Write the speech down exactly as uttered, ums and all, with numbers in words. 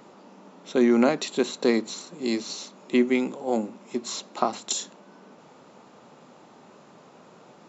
The United States is living on its past.